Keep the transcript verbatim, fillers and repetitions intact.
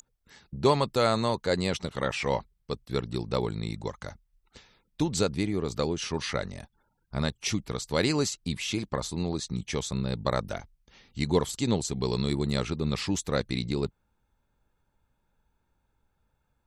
«Дома-то оно, конечно, хорошо», — подтвердил довольный Егорка. Тут за дверью раздалось шуршание. Она чуть растворилась, и в щель просунулась нечесанная борода. Егор вскинулся было, но его неожиданно шустро опередила